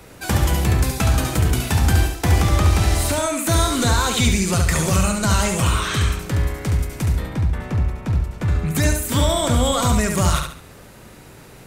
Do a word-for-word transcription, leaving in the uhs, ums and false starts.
散々な日々は変わらないわ。絶望の雨は